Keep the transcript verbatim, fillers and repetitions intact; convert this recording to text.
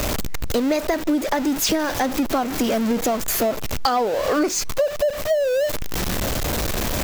Emeta pwyd Aditya at the party and we talked for hours.